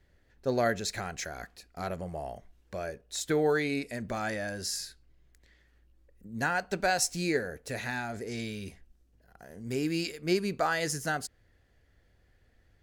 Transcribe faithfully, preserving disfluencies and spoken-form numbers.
the largest contract out of them all. But Story and Baez, not the best year to have a maybe maybe Baez is not